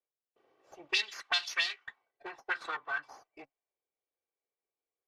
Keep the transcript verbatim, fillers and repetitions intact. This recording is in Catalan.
Si tens pa sec, tasta sopes.